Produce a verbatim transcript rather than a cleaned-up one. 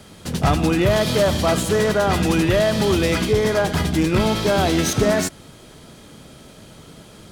A mulher que é parceira, a mulher molequeira, que nunca esquece.